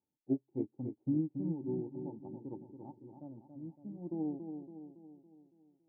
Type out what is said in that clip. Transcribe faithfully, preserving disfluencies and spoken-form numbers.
오케이. 그럼 진심으로 한번 만들어 볼까? 일단은 진심으로